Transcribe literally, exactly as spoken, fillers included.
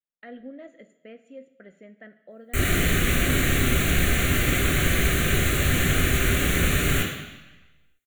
Algunas especies presentan órganos